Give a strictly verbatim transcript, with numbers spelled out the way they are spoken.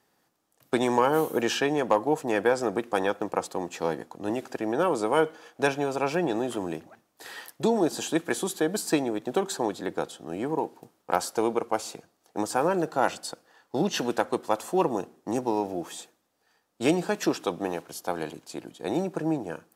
Понимаю, решение богов не обязано быть понятным простому человеку, но некоторые имена вызывают даже не возражение, но изумление. Думается, что их присутствие обесценивает не только саму делегацию, но и Европу, раз это выбор ПАСЕ. Эмоционально кажется, лучше бы такой платформы не было вовсе. Я не хочу, чтобы меня представляли эти люди. Они не про меня.